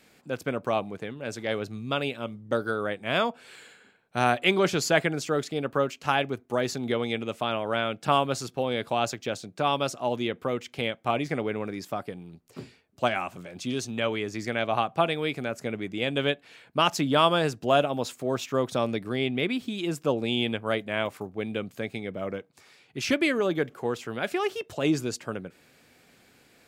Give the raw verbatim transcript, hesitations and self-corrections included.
That's been a problem with him as a guy who has money on Berger right now. Uh, English is second in strokes gained approach, tied with Bryson going into the final round. Thomas is pulling a classic Justin Thomas. All the approach can't putt. He's going to win one of these fucking playoff events. You just know he is. He's going to have a hot putting week, and that's going to be the end of it. Matsuyama has bled almost four strokes on the green. Maybe he is the lean right now for Wyndham, thinking about it. It should be a really good course for him. I feel like he plays this tournament.